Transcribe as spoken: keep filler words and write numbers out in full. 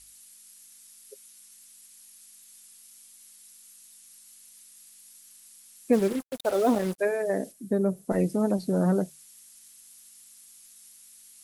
Siento que escuchar a la gente de, de los países o las ciudades a las